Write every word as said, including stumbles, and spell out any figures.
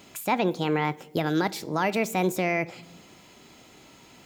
seven camera, you have a much larger sensor.